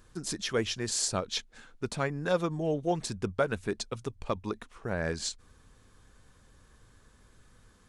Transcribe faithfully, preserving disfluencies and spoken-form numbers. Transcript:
The situation is such that I never more wanted the benefit of the public prayers.